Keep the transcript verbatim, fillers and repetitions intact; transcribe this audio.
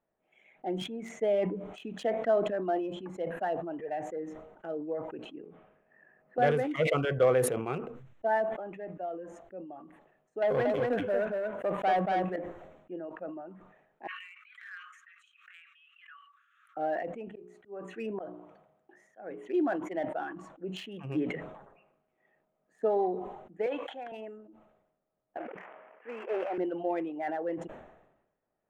And she said, she checked out her money and she said five hundred. I says, I'll work with you. So that I is went five hundred dollars a month? five hundred dollars per month. So I okay. went with her, her for five hundred dollars, you know, per month. I Uh, I think it's two or three months, sorry, three months in advance, which she mm-hmm. did. So they came at three a.m. in the morning, and I went to